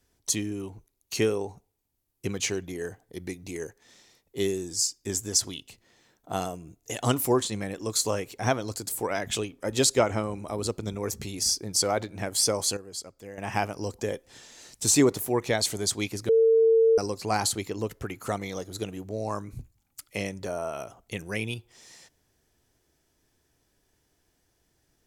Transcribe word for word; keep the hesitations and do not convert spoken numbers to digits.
to kill a mature deer, a big deer, is is this week. Um, unfortunately, man, it looks like I haven't looked at the for actually. I just got home. I was up in the North Piece, and so I didn't have cell service up there, and I haven't looked at to see what the forecast for this week is going. I looked last week; it looked pretty crummy, like it was going to be warm and uh, and rainy.